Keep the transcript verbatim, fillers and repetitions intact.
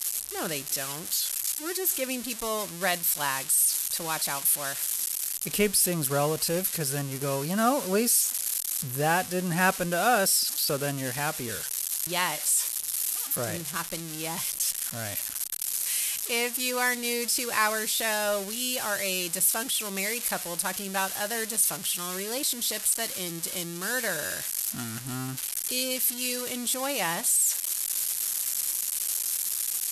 No, they don't. We're just giving people red flags to watch out for. It keeps things relative, because then you go, you know, at least that didn't happen to us, so then you're happier. Yet. Right. It didn't happen yet. Right. If you are new to our show, we are a dysfunctional married couple talking about other dysfunctional relationships that end in murder. Mm-hmm. If you enjoy us,